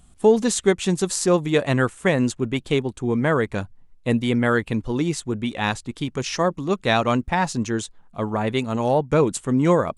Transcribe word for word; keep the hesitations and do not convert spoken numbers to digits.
Full descriptions of Sylvia and her friends would be cabled to America, and the American police would be asked to keep a sharp lookout on passengers arriving on all boats from Europe.